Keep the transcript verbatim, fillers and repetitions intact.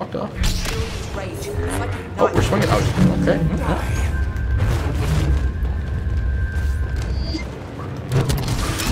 Fucked up. Oh, we're swinging out. Okay. Mm-hmm.